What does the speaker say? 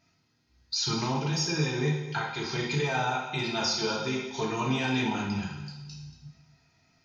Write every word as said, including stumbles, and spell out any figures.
Su nombre se debe a que fue creada en la ciudad de Colonia, Alemania.